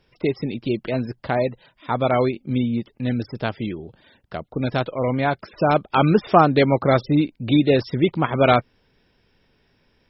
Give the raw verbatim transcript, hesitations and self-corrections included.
ستيتسن إثيوبيان زكايد حبراوي ميت نمستافيو كاب كونتات أوروميا كساب أمسفان ديمقراسي جيدة سيفيك محبرات